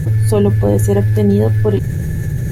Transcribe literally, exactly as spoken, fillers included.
solo puede ser obtenido por